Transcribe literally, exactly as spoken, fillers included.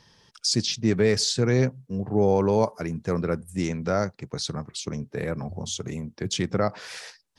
se ci deve essere un ruolo all'interno dell'azienda, che può essere una persona interna, un consulente, eccetera,